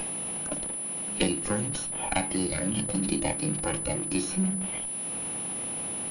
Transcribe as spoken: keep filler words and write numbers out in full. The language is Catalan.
El fons ha tirat una quantitat importantíssima